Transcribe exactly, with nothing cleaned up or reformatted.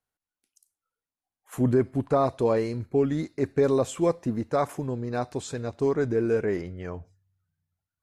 Fu deputato a Empoli e per la sua attività fu nominato senatore del Regno.